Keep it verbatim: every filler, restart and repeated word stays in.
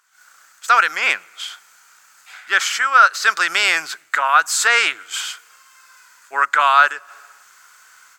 It's not what it means. Yeshua simply means God saves, or God